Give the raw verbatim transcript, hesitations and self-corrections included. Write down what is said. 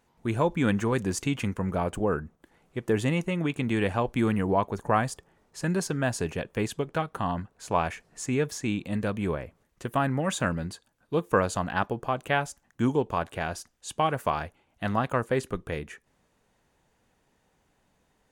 We hope you enjoyed this teaching from God's Word. If there's anything we can do to help you in your walk with Christ, send us a message at facebook.com slash CFCNWA. To find more sermons, look for us on Apple Podcasts, Google Podcasts, Spotify, and like our Facebook page.